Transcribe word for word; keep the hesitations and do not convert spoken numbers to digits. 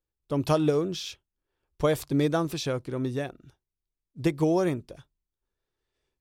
De tar lunch. På eftermiddagen försöker de igen. Det går inte.